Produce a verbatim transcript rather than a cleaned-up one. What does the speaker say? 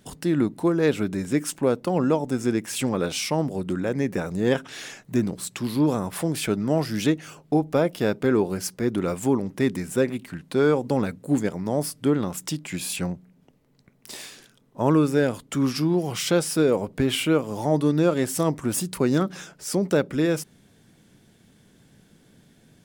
Le Collège des exploitants lors des élections à la Chambre de l'année dernière dénonce toujours un fonctionnement jugé opaque et appelle au respect de la volonté des agriculteurs dans la gouvernance de l'institution. En Lozère, toujours, chasseurs, pêcheurs, randonneurs et simples citoyens sont appelés à